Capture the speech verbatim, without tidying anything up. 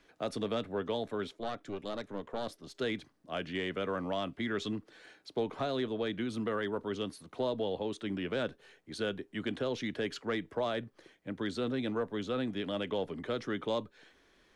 That's an event where golfers flock to Atlantic from across the state. I G A veteran Ron Peterson spoke highly of the way Duesenberry represents the club while hosting the event. He said, "You can tell she takes great pride in presenting and representing the Atlantic Golf and Country Club.